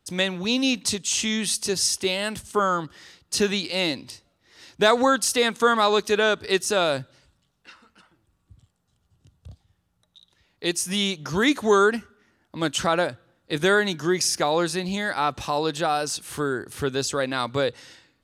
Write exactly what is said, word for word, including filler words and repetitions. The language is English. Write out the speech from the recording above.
Men, we need to choose to stand firm to the end. That word stand firm, I looked it up. It's a, it's the Greek word. I'm going to try to, if there are any Greek scholars in here, I apologize for, for this right now. But